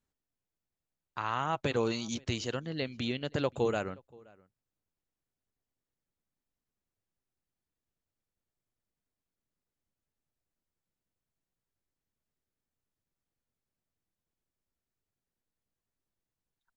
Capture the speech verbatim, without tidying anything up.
Ah, pero y y te hicieron el envío y no te lo cobraron.